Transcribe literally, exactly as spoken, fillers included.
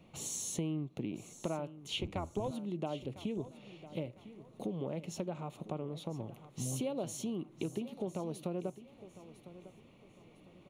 sempre para checar a plausibilidade daquilo é como é que essa garrafa parou na sua mão. Se ela sim, eu tenho que contar uma história da